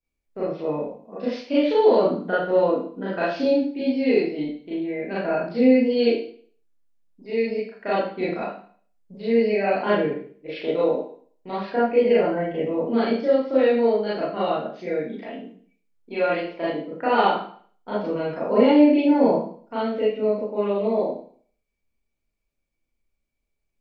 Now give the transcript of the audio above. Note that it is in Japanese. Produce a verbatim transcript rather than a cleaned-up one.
そうそう。私手相だと、なんか神秘十字っていう、なんか十字、十字架っていうか、十字があるんですけど、マスカケではないけど、まあ一応それもなんかパワーが強いみたいに言われてたりとか、あとなんか親指の関節のところの